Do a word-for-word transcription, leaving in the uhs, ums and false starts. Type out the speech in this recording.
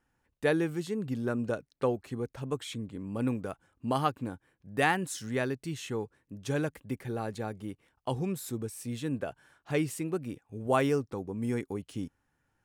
ꯇꯦꯂꯤꯚꯤꯖꯟꯒꯤ ꯂꯝꯗ ꯇꯧꯈꯤꯕ ꯊꯕꯛꯁꯤꯡꯒꯤ ꯃꯅꯨꯡꯗ ꯃꯍꯥꯛꯅ ꯗꯥꯟꯁ ꯔꯤꯌꯦꯂꯤꯇꯤ ꯁꯣ ꯓꯂꯛ ꯗꯤꯈꯂꯥ ꯖꯥꯒꯤ ꯑꯍꯨꯝꯁꯨꯕ ꯁꯤꯖꯟꯗ ꯍꯩꯁꯤꯡꯕꯒꯤ ꯋꯥꯌꯦꯜ ꯇꯧꯕ ꯃꯤꯑꯣꯏ ꯑꯣꯏꯈꯤ꯫